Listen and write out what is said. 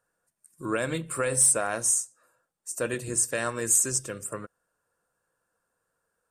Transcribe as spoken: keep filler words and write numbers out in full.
Remy Presas studied his family's system from